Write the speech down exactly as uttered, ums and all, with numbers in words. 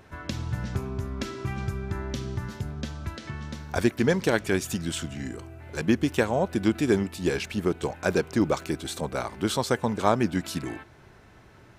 Avec les mêmes caractéristiques de soudure, la B P quarante est dotée d'un outillage pivotant adapté aux barquettes standards deux cent cinquante grammes et deux kilos.